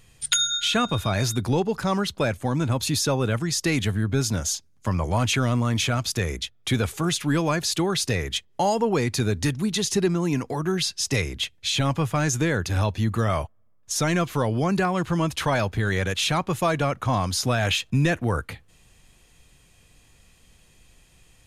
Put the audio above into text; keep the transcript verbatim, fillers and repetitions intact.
Shopify is the global commerce platform that helps you sell at every stage of your business. From the launch your online shop stage, to the first real-life store stage, all the way to the did we just hit a million orders stage, Shopify's there to help you grow. Sign up for a one dollar per month trial period at shopify.com slash network.